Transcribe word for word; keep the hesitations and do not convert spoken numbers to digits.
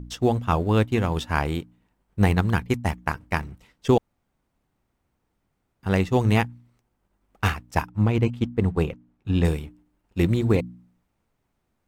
ช่วง power ที่เราใช้ในน้ำหนักที่แตกต่างกันช่วงอะไรช่วงเนี้ยอาจจะไม่ได้คิดเป็นเวทเลยหรือมีเวท